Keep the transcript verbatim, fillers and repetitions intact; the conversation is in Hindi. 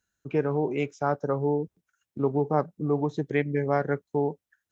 के रहो, एक साथ रहो, लोगों का लोगों से प्रेम व्यवहार रखो।